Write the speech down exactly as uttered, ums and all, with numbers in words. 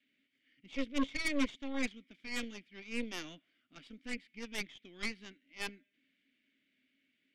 And she's been sharing these stories with the family through email, uh, some Thanksgiving stories, and, and